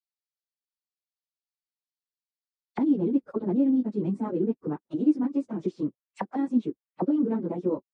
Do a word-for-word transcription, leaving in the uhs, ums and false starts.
タリー・ウェルベックことダニエル・ニータチ・メンサー・ウェルベックは、イギリス・マンチェスター出身、サッカー選手、元イングランド代表。